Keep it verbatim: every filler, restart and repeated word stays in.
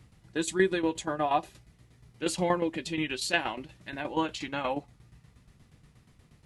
this relay will turn off, this horn will continue to sound, and that will let you know